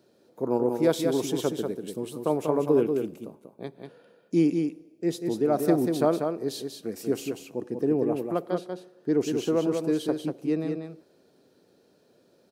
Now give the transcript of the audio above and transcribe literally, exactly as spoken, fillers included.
Cronología siglo seis antes de Cristo. Nosotros estamos hablando del quinto. ¿eh? Y esto de la Cebuchal es precioso, porque tenemos las placas, pero si observan ustedes, aquí tienen